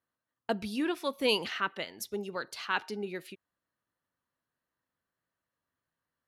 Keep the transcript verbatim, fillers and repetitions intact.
a beautiful thing happens when you are tapped into your future.